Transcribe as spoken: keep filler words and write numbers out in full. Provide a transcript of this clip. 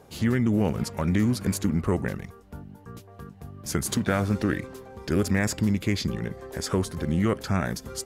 here in New Orleans on news and student programming. Since two thousand three, Dillard's Mass Communication Unit has hosted the New York Times